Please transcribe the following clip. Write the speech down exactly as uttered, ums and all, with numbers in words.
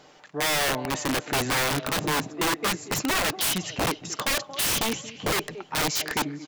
Wrong, Mister Frizzle, because it's, it, it's, it's not a cheesecake, it's called cheesecake ice cream.